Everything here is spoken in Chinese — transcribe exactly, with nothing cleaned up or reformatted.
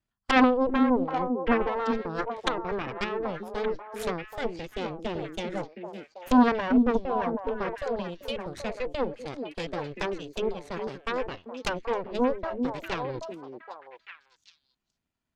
二零一八年，高端安博、萨德玛巴卫星首次实现电力接入。近年来，不断通过助力基础设施建设，推动当地经济社会发展，巩固人民生活的效益。